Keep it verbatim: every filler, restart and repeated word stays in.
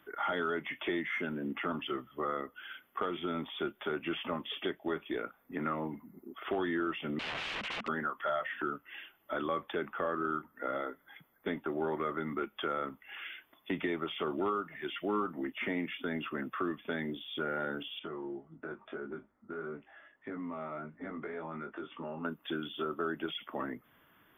higher education in terms of uh, presidents that uh, just don't stick with you. You know, four years in greener pasture. I love Ted Carter, uh, think the world of him, but uh, he gave us our word, his word. We changed things, we improved things, uh, so that uh, the, the him uh, him bailing at this moment is uh, very disappointing.